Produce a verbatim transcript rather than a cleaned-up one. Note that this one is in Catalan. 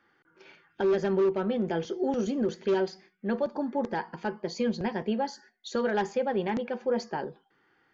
El desenvolupament dels usos industrials no pot comportar afectacions negatives sobre la seva dinàmica forestal.